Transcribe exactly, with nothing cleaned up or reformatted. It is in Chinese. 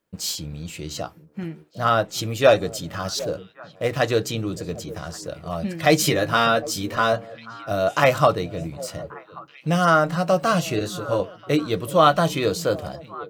启明学校，嗯，那启明学校有个吉他社，哎，他就进入这个吉他社啊，嗯、开启了他吉他呃爱好的一个旅程。那他到大学的时候，哎，也不错啊，大学有社团，